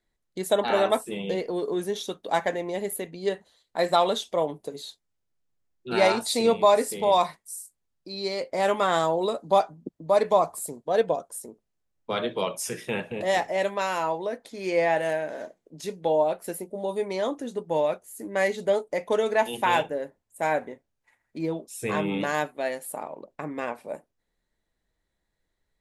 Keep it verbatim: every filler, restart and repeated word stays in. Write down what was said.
Isso era um Ah, programa. sim. eh, o- Os institu- a academia recebia as aulas prontas. E aí Ah, tinha o sim, Body sim. Sports. E é- era uma aula. bo- Body Boxing. Body Boxing. Bodybox. É, era uma aula que era de boxe, assim, com movimentos do boxe, mas dan- é Uhum. coreografada, sabe? E eu Sim. amava essa aula. Amava.